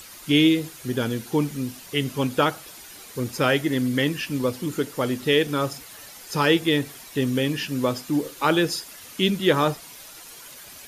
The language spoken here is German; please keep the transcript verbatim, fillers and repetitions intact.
Geh mit deinem Kunden in Kontakt und zeige dem Menschen, was du für Qualitäten hast. Zeige dem Menschen, was du alles in dir hast.